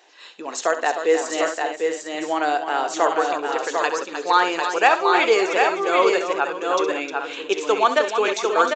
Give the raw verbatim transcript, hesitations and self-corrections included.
You want to start that business, that business. You want to uh, start working with different types of clients, whatever it is that you know that you haven't been doing. It's the one that's going to work